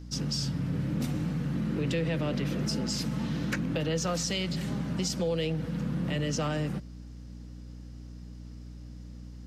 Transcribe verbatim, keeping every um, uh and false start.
We do have our differences. But as I said this morning, and as I